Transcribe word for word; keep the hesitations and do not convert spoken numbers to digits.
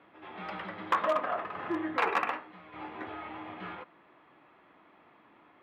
Here you go.